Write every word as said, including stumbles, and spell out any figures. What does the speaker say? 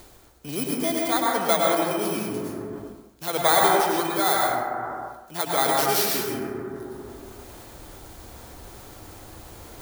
We began to talk about what we believe, how the Bible is the Word of God, and how God exists.